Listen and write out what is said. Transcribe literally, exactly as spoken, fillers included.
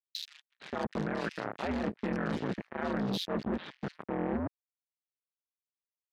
South America. I had dinner with Aaron Sutton.